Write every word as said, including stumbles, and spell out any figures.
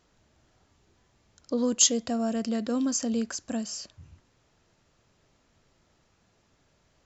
лучшие товары для дома с алиэкспресс